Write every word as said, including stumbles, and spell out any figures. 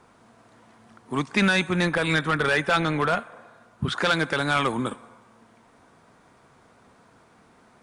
వృత్తి నైపుణ్యం కలిగినటువంటి రైతాంగం కూడా పుష్కలంగా తెలంగాణలో ఉన్నారు.